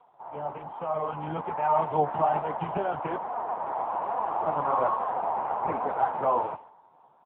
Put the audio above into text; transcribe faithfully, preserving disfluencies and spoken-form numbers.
Yeah, I think so. And you look at the Arsenal play, they deserved it. And another pick at that goal.